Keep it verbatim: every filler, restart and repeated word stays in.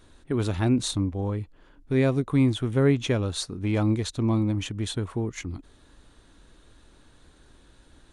It was a handsome boy, but the other queens were very jealous that the youngest among them should be so fortunate.